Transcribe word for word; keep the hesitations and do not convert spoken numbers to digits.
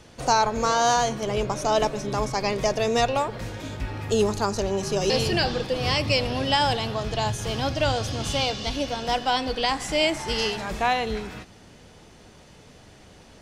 Está armada, desde el año pasado la presentamos acá en el Teatro de Merlo y mostramos el inicio. Es una oportunidad que en ningún lado la encontrás, en otros, no sé, tenés que andar pagando clases y... Acá el